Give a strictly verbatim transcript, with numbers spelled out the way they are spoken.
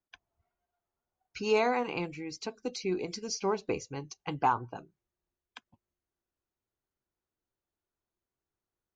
Pierre and Andrews took the two into the store's basement and bound them.